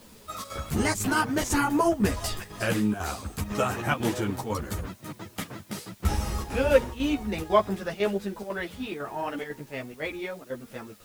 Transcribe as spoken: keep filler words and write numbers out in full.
Let's not miss our moment. And now, the Hamilton Corner. Good evening. Welcome to the Hamilton Corner here on American Family Radio and Urban Family